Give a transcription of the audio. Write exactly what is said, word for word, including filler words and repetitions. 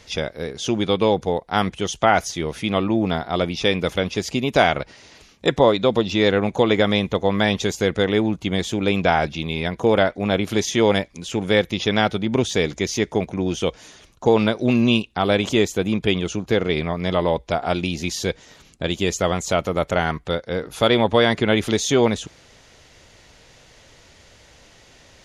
cioè, eh, subito dopo ampio spazio fino all'una alla vicenda Franceschini-Tar. E poi dopo il G R un collegamento con Manchester per le ultime sulle indagini, ancora una riflessione sul vertice NATO di Bruxelles che si è concluso con un ni alla richiesta di impegno sul terreno nella lotta all'ISIS, la richiesta avanzata da Trump. Eh, faremo poi anche una riflessione su